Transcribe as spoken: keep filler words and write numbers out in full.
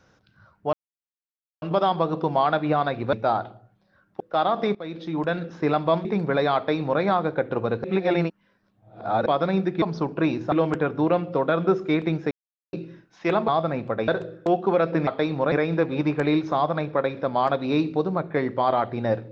ஒன்பதாம் வகுப்பு மாணவியான இவர் கராத்தே பயிற்சியுடன் சிலம்பம் விளையாட்டை முறையாக கற்று வருகிறார். பதினைந்து கிலோமீட்டர் சுற்றி கிலோமீட்டர் தூரம் தொடர்ந்து ஸ்கேட்டிங் செய்து சிலம்ப சாதனை படைத்தார். போக்குவரத்து முறை நிறைந்த வீதிகளில் சாதனை படைத்த மாணவியை பொதுமக்கள் பாராட்டினர்.